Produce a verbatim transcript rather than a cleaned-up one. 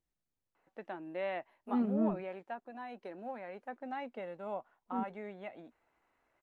ってたんで、まあ、うんうん。もうやりたくないけど、もうやりたくないけれど、ああいうやい